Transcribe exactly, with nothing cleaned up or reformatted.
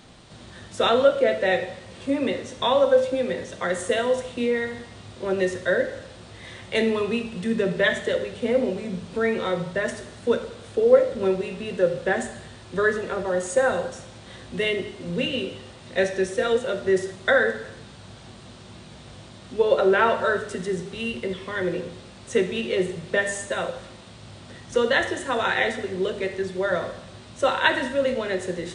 So I look at that humans, all of us humans, are cells here on this earth. And when we do the best that we can, when we bring our best foot forward, when we be the best version of ourselves, then we, as the cells of this earth, will allow earth to just be in harmony, to be its best self. So that's just how I actually look at this world. So I just really wanted to